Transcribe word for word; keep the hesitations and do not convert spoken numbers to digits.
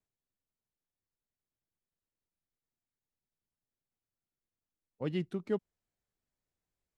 Oye, ¿y tú qué